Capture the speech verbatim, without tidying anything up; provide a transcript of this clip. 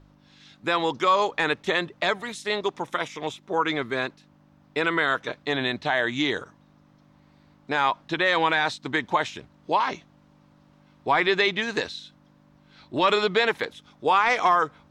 then will go and attend every single professional sporting event in America in an entire year. Now, today I want to ask the big question. Why? Why do they do this? What are the benefits? Why are